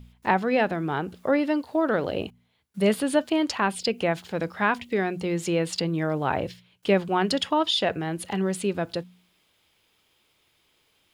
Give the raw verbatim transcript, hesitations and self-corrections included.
every other month, or even quarterly. This is a fantastic gift for the craft beer enthusiast in your life. Give one to twelve shipments and receive up to